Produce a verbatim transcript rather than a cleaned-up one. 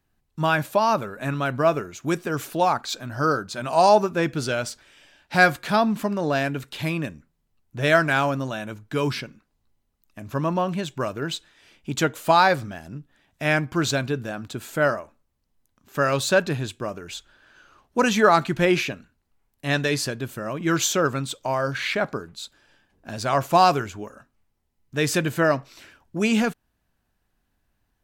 My father and my brothers, with their flocks and herds and all that they possess, have come from the land of Canaan. They are now in the land of Goshen. And from among his brothers he took five men and presented them to Pharaoh. Pharaoh said to his brothers, "What is your occupation?" And they said to Pharaoh, "Your servants are shepherds, as our fathers were." They said to Pharaoh, "We have